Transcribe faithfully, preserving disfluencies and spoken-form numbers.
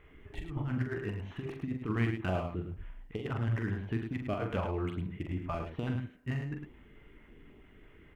two hundred sixty-three thousand eight hundred sixty-five dollars and eighty-five cents, and